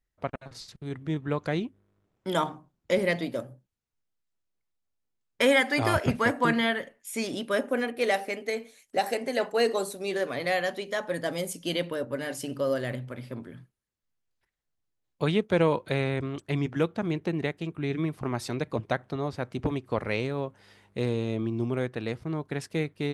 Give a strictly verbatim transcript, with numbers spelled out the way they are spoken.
para subir mi blog ahí? No, es gratuito. Es gratuito Ah, y puedes perfecto. poner, sí, y puedes poner que la gente, la gente lo puede consumir de manera gratuita, pero también si quiere puede poner cinco dólares, por ejemplo. Oye, pero em, en mi blog también tendría que incluir mi información de contacto, ¿no? O sea, tipo mi correo, eh, mi número de teléfono. ¿Crees que, que